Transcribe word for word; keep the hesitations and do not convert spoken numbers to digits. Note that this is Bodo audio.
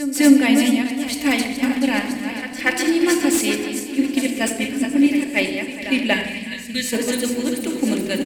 जों गायनाय फिथाइ बिफांफोरा खाथिनि माखासे इउकेलिप्टास बिफांफोरनि थाखाय थैब्ला गोसोखौ जोबोद दुखु मोनगोन।